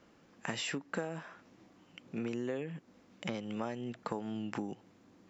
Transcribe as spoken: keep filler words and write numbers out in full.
Ashoka, Miller and Mankombu.